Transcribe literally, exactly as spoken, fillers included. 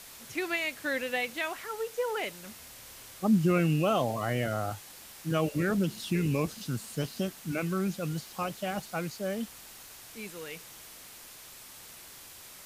Two-man crew today. Joe, how we doing? I'm doing well. I, uh, you know, we're the two most consistent members of this podcast, I would say. Easily.